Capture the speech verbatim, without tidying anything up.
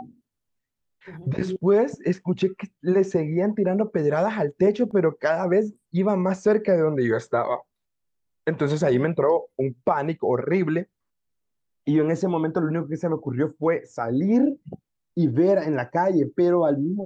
Después escuché que le seguían tirando pedradas al techo, pero cada vez iba más cerca de donde yo estaba. Entonces ahí me entró un pánico horrible y yo en ese momento lo único que se me ocurrió fue salir y ver en la calle, pero al mismo